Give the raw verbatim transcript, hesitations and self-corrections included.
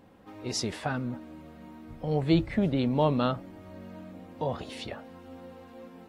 et ces femmes ont vécu des moments horrifiants.